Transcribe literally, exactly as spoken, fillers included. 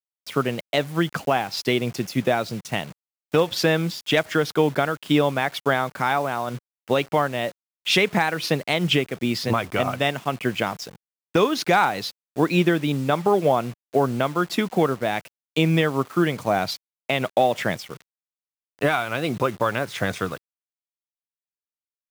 transferred in every class dating to two thousand ten. Philip Sims, Jeff Driscoll, Gunnar Kiel, Max Brown, Kyle Allen, Blake Barnett, Shea Patterson, and Jacob Eason, My God. and then Hunter Johnson. Those guys were either the number one or number two quarterback in their recruiting class and all transferred. Yeah, and I think Blake Barnett's transferred like